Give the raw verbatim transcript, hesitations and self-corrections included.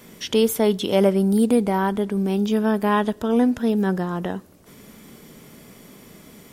Sté seigi ella vegnida dada dumengia vargada per l'emprema gada.